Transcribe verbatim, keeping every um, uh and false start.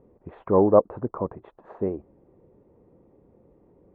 He strolled up to the cottage to see.